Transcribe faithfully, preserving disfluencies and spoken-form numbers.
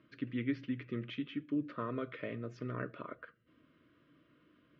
des Gebirges liegt im Chichibu-Tama-Kai-Nationalpark.